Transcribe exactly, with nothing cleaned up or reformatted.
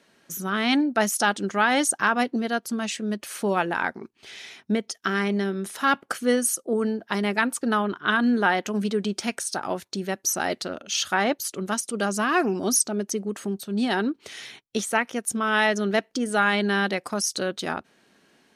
sein. Bei Start and Rise arbeiten wir da zum Beispiel mit Vorlagen, mit einem Farbquiz und einer ganz genauen Anleitung, wie du die Texte auf die Webseite schreibst und was du da sagen musst, damit sie gut funktionieren. Ich sag jetzt mal, so ein Webdesigner, der kostet ja